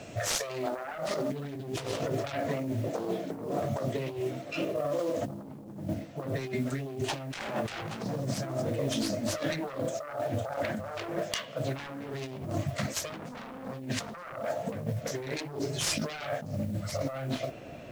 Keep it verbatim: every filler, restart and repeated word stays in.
they are really just reflecting what they uh, what they really can. So it sounds like interesting. Some people are talking, talking, talking, but they're not really saying when you talk. They're able to distract sometimes